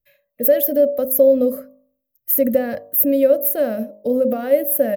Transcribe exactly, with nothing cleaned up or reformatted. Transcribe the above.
Представляете, что этот подсолнух всегда смеется, улыбается